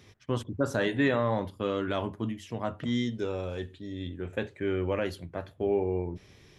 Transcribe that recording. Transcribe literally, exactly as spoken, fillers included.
Je pense que ça, ça a aidé, hein, entre la reproduction rapide, euh, et puis le fait que voilà, ils sont pas trop